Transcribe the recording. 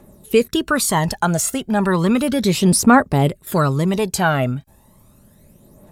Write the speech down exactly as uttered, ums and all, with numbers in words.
fifty percent on the Sleep Number limited edition smart bed for a limited time.